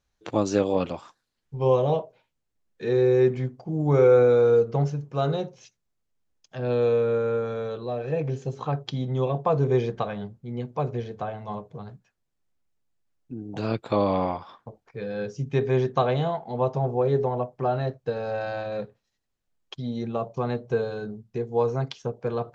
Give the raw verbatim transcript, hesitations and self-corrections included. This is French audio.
point zéro alors. Voilà. Et du coup, euh, dans cette planète, euh, la règle, ce sera qu'il n'y aura pas de végétariens. Il n'y a pas de végétariens dans la planète. D'accord. Donc, euh, si tu es végétarien, on va t'envoyer dans la planète, euh, qui, la planète euh, des voisins qui s'appelle la